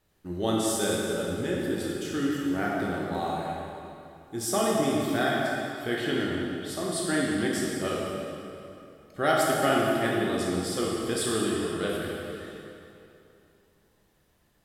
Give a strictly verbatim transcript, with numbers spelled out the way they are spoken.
Once said that a myth is a truth wrapped in a lie. Is Sonny Bean fact, fiction, or some strange mix of both? Perhaps the crime of cannibalism is so viscerally horrific